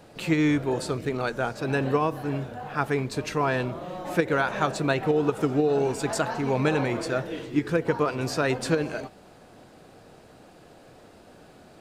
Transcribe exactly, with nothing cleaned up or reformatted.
cube or something like that, and then rather than having to try and figure out how to make all of the walls exactly one millimeter, you click a button and say turn